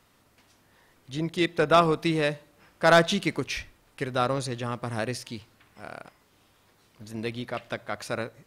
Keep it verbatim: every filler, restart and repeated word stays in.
जिनकी इब्तदा होती है कराची के कुछ किरदारों से, जहाँ पर हारिस की ज़िंदगी का अब तक अक्सर